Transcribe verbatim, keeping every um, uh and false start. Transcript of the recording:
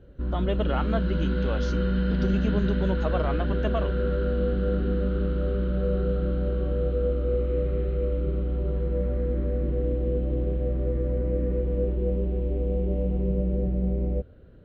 তো আমরা এবার রান্নার দিকে একটু আসি। তো তুমি কি বন্ধু কোনো খাবার রান্না করতে পারো?